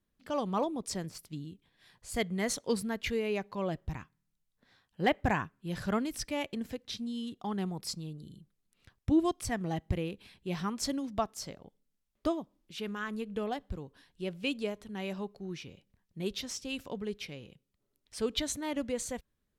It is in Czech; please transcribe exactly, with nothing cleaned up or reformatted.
týkalo malomocenství, se dnes označuje jako lepra. Lepra je chronické infekční onemocnění. Původcem lepry je Hansenův bacil. To, že má někdo lepru, je vidět na jeho kůži, nejčastěji v obličeji. V současné době se